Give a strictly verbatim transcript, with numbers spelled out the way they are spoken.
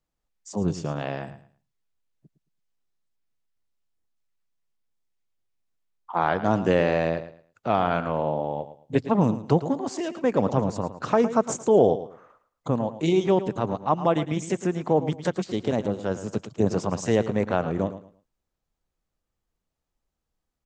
そうですよね。はい。なんで、あの、で、多分、どこの製薬メーカーも多分その開発と、この営業って多分あんまり密接にこう密着していけないと私はずっと聞いてるんですよ。その製薬メーカーのいろん、